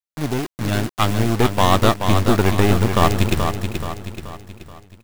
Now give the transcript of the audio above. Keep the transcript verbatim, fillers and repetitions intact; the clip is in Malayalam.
മുതൽ ഞാൻ അങ്ങയുടെ പാത പിന്തുടരട്ടെ എന്ന് പ്രാർത്ഥിക്കുന്നു.